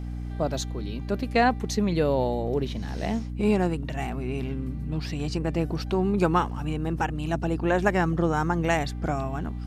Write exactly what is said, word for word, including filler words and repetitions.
pot escollir, tot i que potser millor original, eh? Jo no dic res, vull dir, no ho sé, hi ha gent que té costum, jo, home, evidentment per mi la pel·lícula és la que vam rodar en anglès, però, bueno,